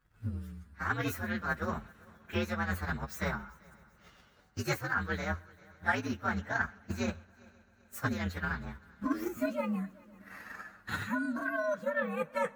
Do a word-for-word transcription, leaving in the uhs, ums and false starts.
아무리 선을 봐도 피해자만한 사람 없어요. 이제 선 안 볼래요? 나이도 있고 하니까 이제 선이랑 결혼 안 해요. 무슨 소리 하냐? 함부로 결혼했다.